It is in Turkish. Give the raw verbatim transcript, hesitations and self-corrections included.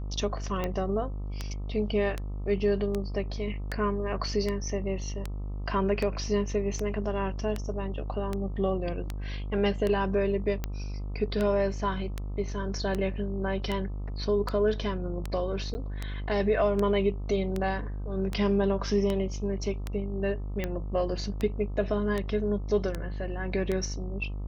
çok faydalı. Çünkü vücudumuzdaki kan ve oksijen seviyesi, kandaki oksijen seviyesi ne kadar artarsa bence o kadar mutlu oluyoruz. Ya mesela böyle bir kötü havaya sahip bir santral yakınındayken, soluk alırken mi mutlu olursun? Ee, bir ormana gittiğinde, o mükemmel oksijeni içinde çektiğinde mi mutlu olursun? Piknikte falan herkes mutludur mesela, görüyorsundur.